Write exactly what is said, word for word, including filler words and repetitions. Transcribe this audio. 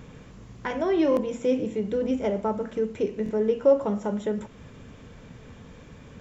I know you'll be safe if you do this at a barbecue pit with a liquor consumption pool